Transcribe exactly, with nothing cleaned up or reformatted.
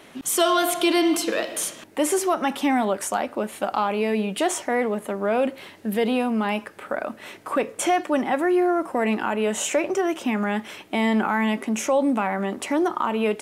So let's get into it. This is what my camera looks like with the audio you just heard with the Rode VideoMic Pro. Quick tip, whenever you're recording audio straight into the camera and are in a controlled environment, turn the audio